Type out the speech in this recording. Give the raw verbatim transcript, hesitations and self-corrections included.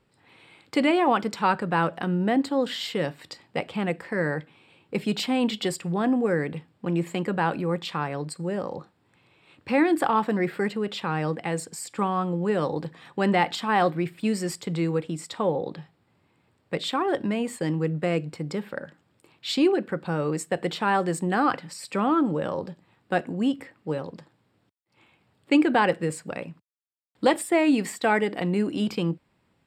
Today I want to talk about a mental shift that can occur if you change just one word when you think about your child's will. Parents often refer to a child as strong-willed when that child refuses to do what he's told. But Charlotte Mason would beg to differ. She would propose that the child is not strong-willed, but weak-willed. Think about it this way. Let's say you've started a new eating